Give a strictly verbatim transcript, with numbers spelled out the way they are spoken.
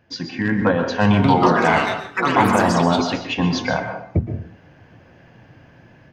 secured by a tiny bowler hat, hung by an elastic chin strap.